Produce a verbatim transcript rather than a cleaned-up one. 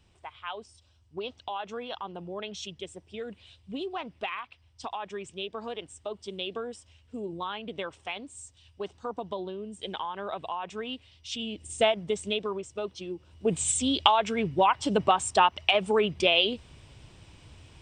the house with Audrey on the morning she disappeared. We went back to Audrey's neighborhood and spoke to neighbors who lined their fence with purple balloons in honor of Audrey. She said this neighbor we spoke to would see Audrey walk to the bus stop every day